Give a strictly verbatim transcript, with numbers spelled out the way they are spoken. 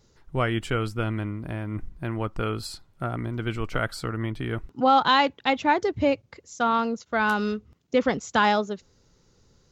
why you chose them and, and, and what those um, individual tracks sort of mean to you. Well, I, I tried to pick songs from different styles of